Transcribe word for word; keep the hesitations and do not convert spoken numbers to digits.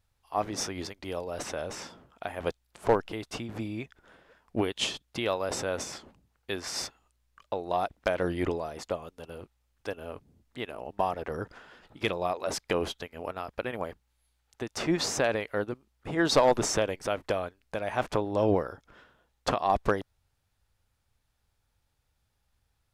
obviously using D L S S. I have a four K T V, which D L S S is a lot better utilized on than a than a you know a monitor. You get a lot less ghosting and whatnot. But anyway, the two setting or the here's all the settings I've done that I have to lower to operate